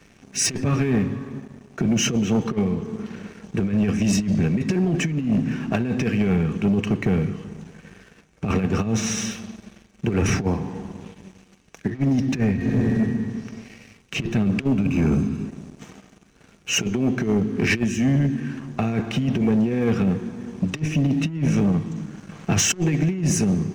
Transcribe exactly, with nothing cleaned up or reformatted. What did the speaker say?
Séparés que nous sommes encore de manière visible, mais tellement unis à l'intérieur de notre cœur, par la grâce de la foi. L'unité qui est un don de Dieu, ce don que Jésus a acquis de manière définitive à son Église